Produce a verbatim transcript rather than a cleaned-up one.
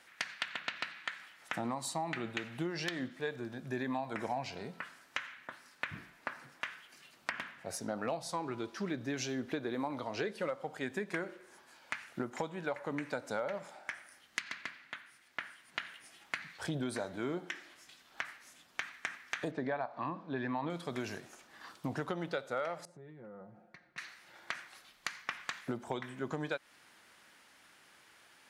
C'est un ensemble de deux G uplet d'éléments de grand G. Enfin, c'est même l'ensemble de tous les deux G uplet d'éléments de grand G qui ont la propriété que le produit de leur commutateur, pris deux à deux, est égal à un, l'élément neutre de G. Donc le commutateur, c'est euh, le produit, le commutateur